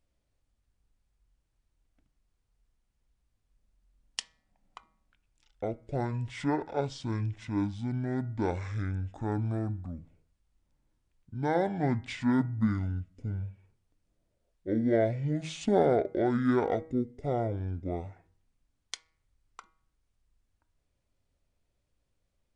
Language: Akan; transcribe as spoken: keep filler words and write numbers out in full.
Akwankyerɛ asɛnkyerɛdze no da ahenkra no do. N'anokyerɛ benkum. Ɔwɔ ahosu a ɔyɛ akokɔangwa.